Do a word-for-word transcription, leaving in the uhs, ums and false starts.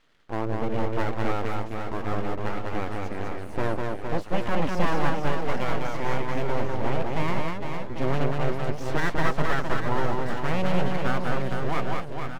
So this may kind of sound like something outside people like that, joining us to slap us about the world, training and confidence.